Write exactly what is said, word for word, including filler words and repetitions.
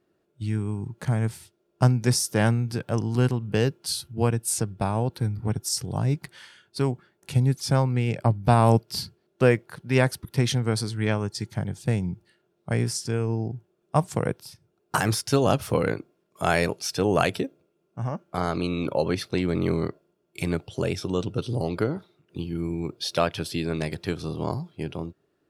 you kind of understand a little bit what it's about and what it's like. So can you tell me about like the expectation versus reality kind of thing? Are you still up for it? I'm still up for it. I still like it. Uh-huh. I mean, obviously, when you're in a place a little bit longer, you start to see the negatives as well. You don't